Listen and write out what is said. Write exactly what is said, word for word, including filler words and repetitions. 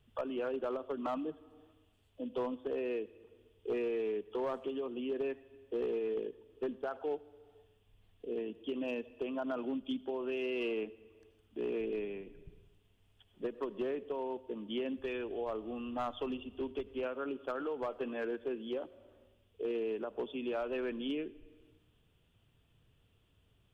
municipalidad de Irala Fernández. Entonces, eh, todos aquellos líderes eh, del Chaco, eh, quienes tengan algún tipo de, de, de proyecto pendiente o alguna solicitud que quiera realizarlo, va a tener ese día eh, la posibilidad de venir